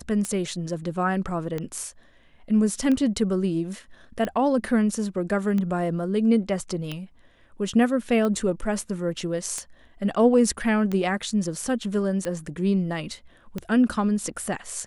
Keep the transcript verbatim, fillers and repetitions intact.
dispensations of divine providence, and was tempted to believe that all occurrences were governed by a malignant destiny, which never failed to oppress the virtuous, and always crowned the actions of such villains as the Green Knight with uncommon success.